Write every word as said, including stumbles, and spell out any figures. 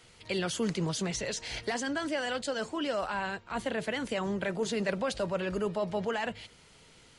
en los últimos meses. La sentencia del ocho de julio a, hace referencia a un recurso interpuesto por el Grupo Popular